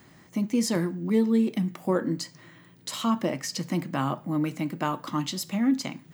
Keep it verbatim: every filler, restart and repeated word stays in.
I think these are really important topics to think about when we think about conscious parenting.